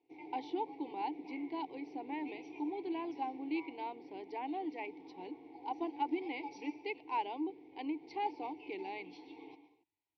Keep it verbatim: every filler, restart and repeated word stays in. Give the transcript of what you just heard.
अशोक कुमार, जिनका ओहि समयमे कुमुदलाल गाङ्गुलीक नामसँ जानल जाइत छल, अपन अभिनय वृत्तिक आरम्भ अनिच्छासँ केलनि।